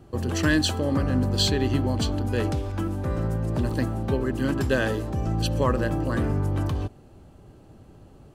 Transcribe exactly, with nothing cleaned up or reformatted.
To transform it into the city He wants it to be. And I think what we're doing today is part of that plan.